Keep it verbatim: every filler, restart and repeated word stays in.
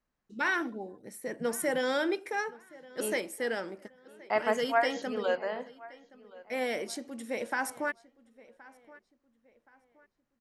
Barro? É ce- Não, cerâmica. Eu sei, Isso. cerâmica. É, Mas faz com aí tem argila, também. né? É, tipo de. ve- Faz com